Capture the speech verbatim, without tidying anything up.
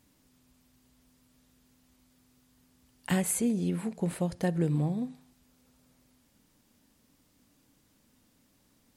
Asseyez-vous confortablement.